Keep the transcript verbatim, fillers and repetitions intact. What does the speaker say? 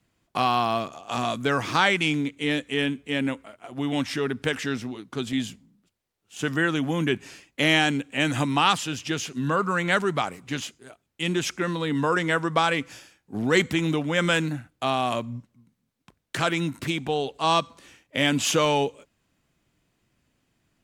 Uh, uh, they're hiding in, in, in uh, we won't show the pictures because he's severely wounded. And, and Hamas is just murdering everybody, just indiscriminately murdering everybody, raping the women, uh, cutting people up. And so